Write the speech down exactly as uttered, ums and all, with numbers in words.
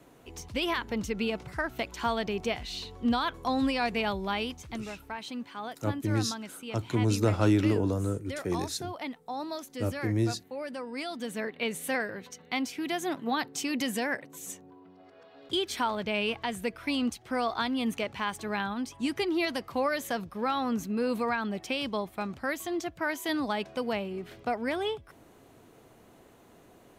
They happen to be a perfect holiday dish. Not only are they a light and refreshing palate cleanser among a sea of heavy foods, they're also an almost dessert before the real dessert is served. And who doesn't want two desserts? Each holiday, as the creamed pearl onions get passed around, you can hear the chorus of groans move around the table from person to person like the wave. But really?